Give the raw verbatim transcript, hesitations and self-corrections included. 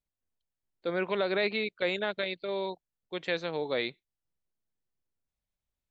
तो मेरे को लग रहा है कि कहीं ना कहीं तो कुछ ऐसा होगा ही।